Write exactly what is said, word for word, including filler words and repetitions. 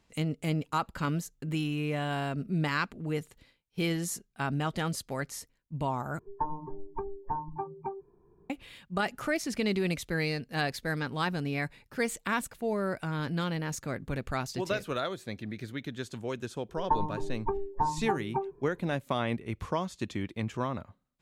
And and up comes the uh, map with his uh, Meltdown Sports bar. But Chris is going to do an experiment, uh, experiment live on the air. Chris, ask for uh, not an escort, but a prostitute. Well, that's what I was thinking, because we could just avoid this whole problem by saying, Siri, where can I find a prostitute in Toronto?